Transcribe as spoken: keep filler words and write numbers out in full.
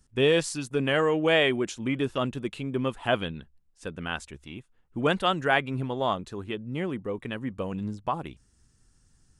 "This is the narrow way which leadeth unto the kingdom of heaven," said the master thief, who went on dragging him along till he had nearly broken every bone in his body.